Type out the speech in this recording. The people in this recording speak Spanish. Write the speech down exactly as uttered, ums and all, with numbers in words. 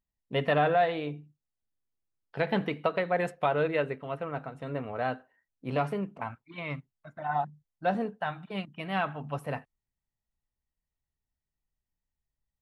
Literal hay, creo que en TikTok hay varias parodias de cómo hacer una canción de Morat y lo hacen tan bien, o sea, lo hacen tan bien que nada, pues vos te la...